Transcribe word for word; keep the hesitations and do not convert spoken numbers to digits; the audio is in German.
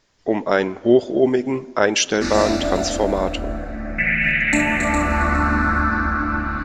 um einen hochohmigen, einstellbaren Transformator.